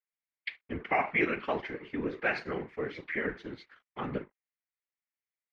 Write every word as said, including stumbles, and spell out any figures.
In popular culture, he was best known for his appearances on the